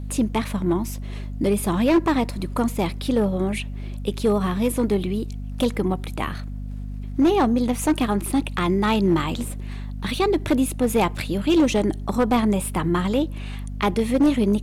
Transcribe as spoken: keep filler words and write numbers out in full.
Team Performance, ne laissant rien paraître du cancer qui le ronge et qui aura raison de lui quelques mois plus tard. Né en mille neuf cent quarante-cinq à Nine Miles, rien ne prédisposait a priori le jeune Robert Nesta Marley à devenir une